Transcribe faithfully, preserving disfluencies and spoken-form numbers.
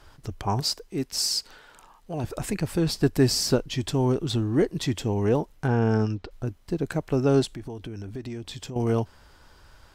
the past. It's well, I think I first did this uh, tutorial. It was a written tutorial, and I did a couple of those before doing a video tutorial.